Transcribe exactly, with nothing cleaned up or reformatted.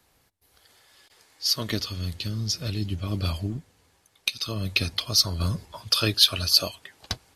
cent quatre-vingt-quinze allée du Barbaroux, quatre-vingt-quatre, trois cent vingt, Entraigues-sur-la-Sorgue